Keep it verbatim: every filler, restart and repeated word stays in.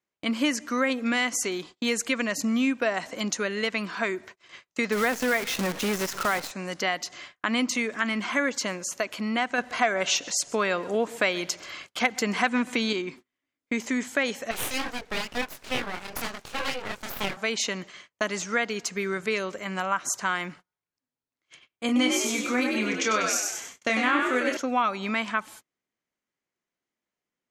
In his great mercy, he has given us new birth into a living hope through the resurrection of Jesus Christ from the dead, and into an inheritance that can never perish, spoil, or fade, kept in heaven for you, who through faith are shielded by God's power until the coming of the salvation that is ready to be revealed in the last time. In this you greatly rejoice, though now for a little while you may have